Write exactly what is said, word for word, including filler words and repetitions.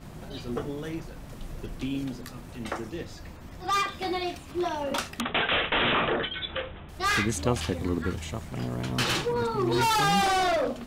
That is a little laser that beams up into the disc. So that's gonna explode. So this does take a little bit of shuffling around. Whoa! Whoa!